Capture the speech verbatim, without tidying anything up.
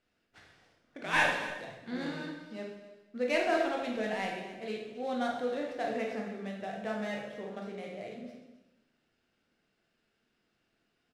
Aika ärsyttää. Mm. Jep. Mutta kertaus on opintojen äiti. Eli vuonna tuhatyhdeksänsataayhdeksänkymmentä Dahmer surmasi neljä ihmisiä.